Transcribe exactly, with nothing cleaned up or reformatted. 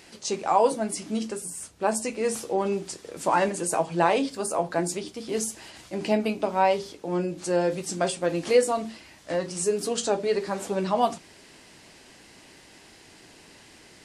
schick aus. Man sieht nicht, dass es Plastik ist und vor allem ist es auch leicht, was auch ganz wichtig ist im Campingbereich. Und äh, wie zum Beispiel bei den Gläsern, äh, die sind so stabil, da kannst du mit dem Hammer